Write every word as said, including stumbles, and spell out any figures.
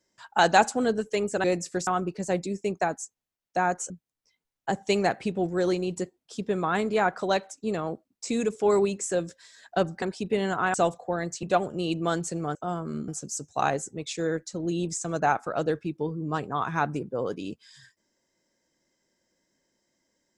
Uh, that's one of the things that I'm good for someone, because I do think that's, that's a thing that people really need to keep in mind. Yeah. Collect, you know, two to four weeks of, of keeping an eye on self-quarantine. You don't need months and months um, of supplies. Make sure to leave some of that for other people who might not have the ability